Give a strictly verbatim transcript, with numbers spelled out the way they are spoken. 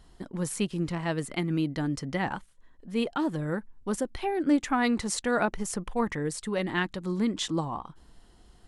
was seeking to have his enemy done to death. The other was apparently trying to stir up his supporters to an act of lynch law.